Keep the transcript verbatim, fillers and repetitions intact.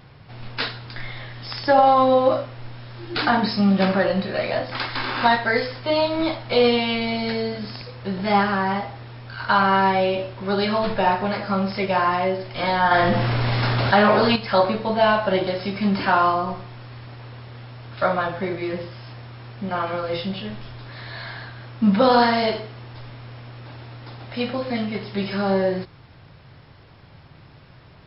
So I'm just gonna jump right into it, I guess. My first thing is that I really hold back when it comes to guys, and I don't really tell people that, but I guess you can tell from my previous non-relationships. But people think it's because